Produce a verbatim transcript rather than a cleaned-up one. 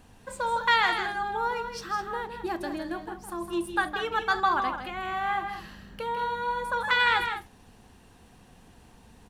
โซแอดเลยนะเว้ยฉันน่ะอยากจะเรียนเรื่องแบบ Southeast Study มาตลอดอะแกแกโซแอด